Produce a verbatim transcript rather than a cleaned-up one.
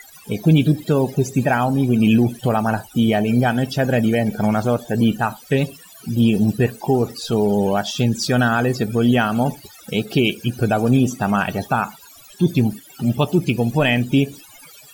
E quindi tutti questi traumi, quindi il lutto, la malattia, l'inganno eccetera, diventano una sorta di tappe di un percorso ascensionale, se vogliamo, e che il protagonista, ma in realtà tutti, un po' tutti i componenti,